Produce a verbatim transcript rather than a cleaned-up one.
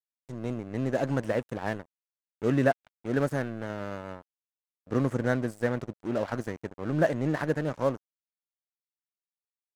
النني النني ده اجمد لعيب في العالم. يقول لي لا، يقول لي مثلا آه، برونو فرنانديز زي ما انت كنت بتقول او حاجه زي كده، بقول لهم لا، النني حاجه تانية خالص.